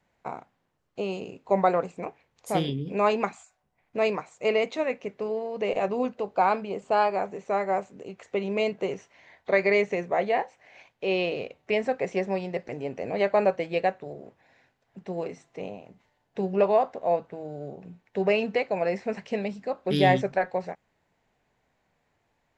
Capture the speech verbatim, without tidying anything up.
ah, eh, con valores, ¿no? O sea, Sí, no hay más, no hay más. El hecho de que tú de adulto cambies, hagas, deshagas, experimentes, regreses, vayas, eh, pienso que sí es muy independiente, ¿no? Ya cuando te llega tu, tu, este, tu glow up o tu, tu veinte, como le decimos aquí en México, pues ya es sí. otra cosa.